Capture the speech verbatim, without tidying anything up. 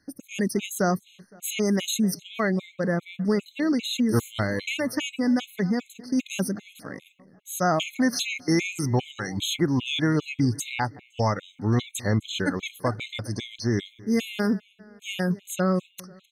to yourself, saying that she's boring or whatever, when clearly she's right. entertaining enough for him to keep as a girlfriend. So, if she is boring, she literally tap water, room temperature, what the fuck have to do? Yeah, yeah, so,